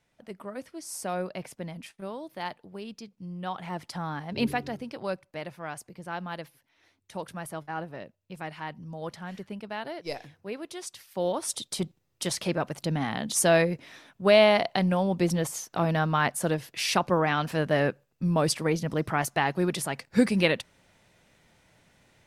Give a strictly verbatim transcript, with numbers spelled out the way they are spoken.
The growth was so exponential that we did not have time. In mm. fact, I think it worked better for us because I might have talked myself out of it if I'd had more time to think about it. Yeah. We were just forced to just keep up with demand. So where a normal business owner might sort of shop around for the most reasonably priced bag, we were just like, who can get it?